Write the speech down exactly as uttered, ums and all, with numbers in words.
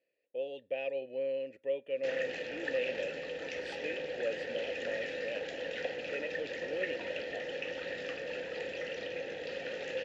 Old battle wounds, broken arms, you name it, sleep was not my friend, and it was ruining my heart.